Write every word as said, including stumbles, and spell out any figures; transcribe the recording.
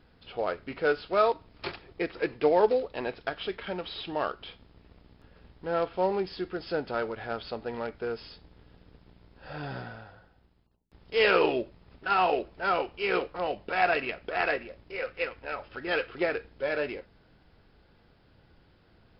toy because, well, it's adorable and it's actually kind of smart. Now, if only Super Sentai would have something like this. Ew! No! No! Ew! Oh, bad idea! Bad idea! Ew! Ew! No! Forget it! Forget it! Bad idea!